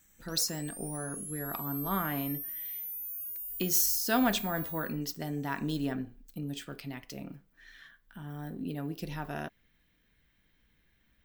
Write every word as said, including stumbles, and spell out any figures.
person or we're online is so much more important than that medium in which we're connecting. Uh, you know, we could have a